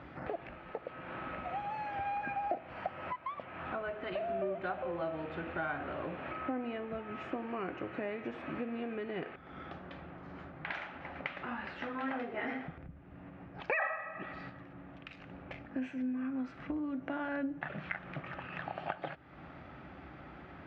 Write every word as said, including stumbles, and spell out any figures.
I like that you've moved up a level to cry, though. Honey, I love you so much, okay? Just give me a minute. Oh, it's drawing again. This is Mama's food, bud.